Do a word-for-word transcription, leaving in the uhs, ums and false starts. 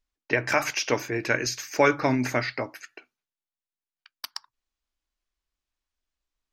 Der Kraftstofffilter ist vollkommen verstopft.